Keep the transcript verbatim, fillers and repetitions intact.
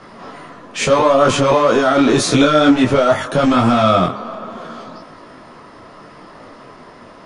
شرع شرائع الإسلام فأحكمها